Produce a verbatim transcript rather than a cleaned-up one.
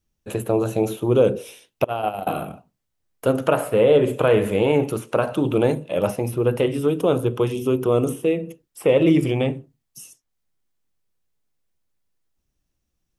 A questão da censura para tanto para séries, para eventos, para tudo, né? Ela censura até dezoito anos. Depois de dezoito anos, você, você é livre, né?